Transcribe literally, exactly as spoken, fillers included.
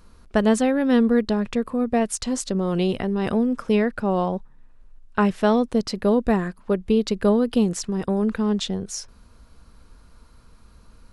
But as I remembered Doctor Corbett's testimony and my own clear call, I felt that to go back would be to go against my own conscience.